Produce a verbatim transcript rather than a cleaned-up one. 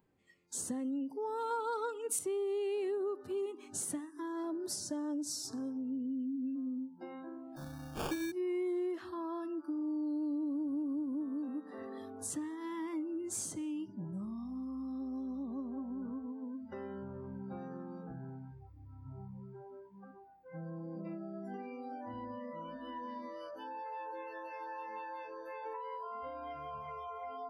晨光照遍心上唇，於看顧珍惜我。